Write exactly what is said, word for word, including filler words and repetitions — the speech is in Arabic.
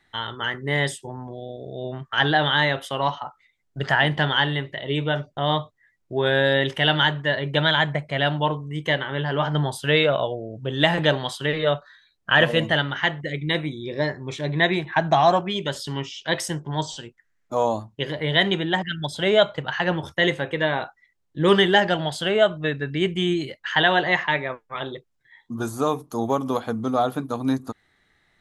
مع الناس وم- ومعلقة معايا بصراحة. بتاع انت معلم تقريبا، اه. والكلام عدى الجمال عدى الكلام برضه، دي كان عاملها لواحدة مصرية او باللهجة المصرية. عارف انت اه. لما حد اجنبي يغ... مش اجنبي، حد عربي بس مش اكسنت مصري، اه. يغ... يغني باللهجة المصرية، بتبقى حاجة مختلفة كده. لون اللهجة المصرية ب... ب- بيدي حلاوة لأي حاجة يا معلم. بالظبط. وبرضه بحب له، عارف انت اغنيه